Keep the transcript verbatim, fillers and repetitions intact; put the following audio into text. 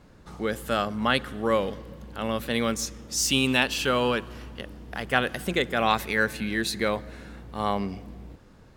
with uh, Mike Rowe. I don't know if anyone's seen that show. It, it, I got it, I think it got off air a few years ago. Um,